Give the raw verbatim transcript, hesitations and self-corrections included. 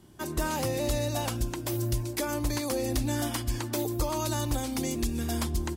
Ataela kambi wena ukola na mina